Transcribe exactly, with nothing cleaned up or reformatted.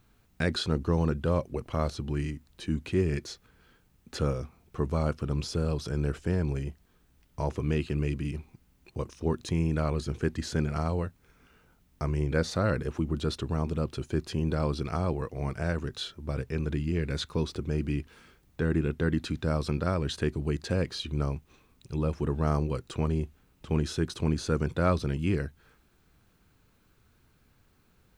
asking a grown adult with possibly two kids to provide for themselves and their family off of making maybe, what, fourteen dollars and fifty cents an hour. I mean, that's hard. If we were just to round it up to fifteen dollars an hour on average, by the end of the year, that's close to maybe thirty thousand to thirty-two thousand dollars. Take away tax, you know, you're left with around, what, twenty, twenty-six, twenty-seven thousand a year.